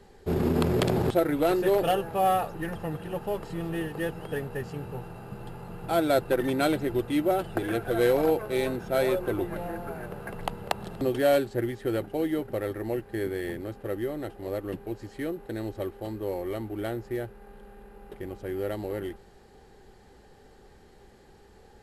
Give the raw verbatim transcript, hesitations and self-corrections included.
Estamos arribando. Alfa, Uniform Kilo Fox y un Learjet treinta y cinco. A la terminal ejecutiva del F B O en S A E Toluca. Nos da el servicio de apoyo para el remolque de nuestro avión, acomodarlo en posición. Tenemos al fondo la ambulancia que nos ayudará a mover el